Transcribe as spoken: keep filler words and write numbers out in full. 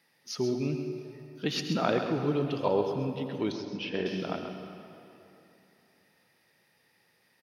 zogen, richten Alkohol und Rauchen die größten Schäden an.